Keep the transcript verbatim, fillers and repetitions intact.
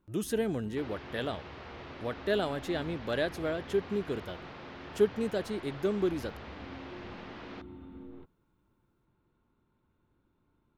दुसरें म्हणजे वट्टेलांव. वट्टेलांवाची आमी बऱ्याच वेळा चटणी करतात. चटणी ताची एकदम बरी जाता.